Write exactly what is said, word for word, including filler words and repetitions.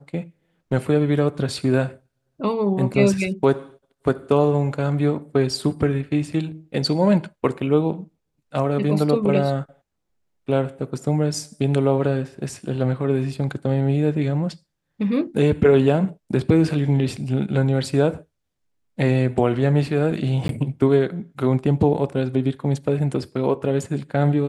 ¿Qué? Me fui a vivir a otra ciudad. Oh, ok, Entonces ok. fue, fue todo un cambio, fue súper difícil en su momento, porque luego, ahora Te viéndolo acostumbras. para, claro, te acostumbras, viéndolo ahora es, es la mejor decisión que tomé en mi vida, digamos. Ujú. Eh, pero ya, después de salir de la universidad, eh, volví a mi ciudad y tuve que un tiempo otra vez vivir con mis padres, entonces fue otra vez el cambio,